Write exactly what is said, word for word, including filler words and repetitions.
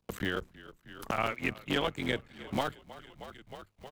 here. Uh, you, you're looking at market